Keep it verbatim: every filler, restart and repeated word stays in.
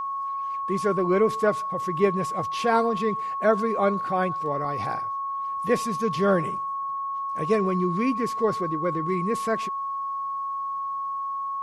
These are the little steps of forgiveness, of challenging every unkind thought I have. This is the journey. Again, when you read this course, whether you're reading this section